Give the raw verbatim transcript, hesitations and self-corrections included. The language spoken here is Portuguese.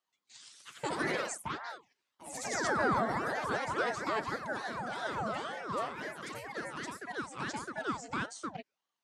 Curiosidade.